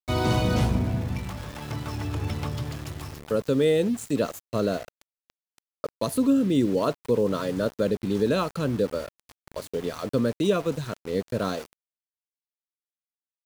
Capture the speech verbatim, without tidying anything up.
ප්‍රථමයෙන් සිරස්ඵල. පසුගාමී වත් කොරෝනා අයනත් වැඩපිළිවෙල අඛණ්ඩව. ඔස්ට්‍රේලියා අගමැති අවධාරණය කරයි.